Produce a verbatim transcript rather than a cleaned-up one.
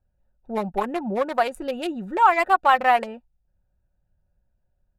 உன் பொண்ணு மூணு வயசுலயே இவ்ளோ அழகா பாடுறாளே.